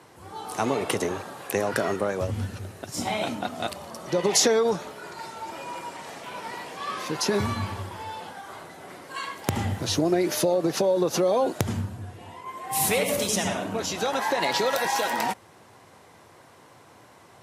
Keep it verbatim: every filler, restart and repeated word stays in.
I'm only kidding. They all get on very well. Ten. Double two. For Tim. That's one eight four before the throw. fifty-seven. Well, she's on a finish all of a sudden.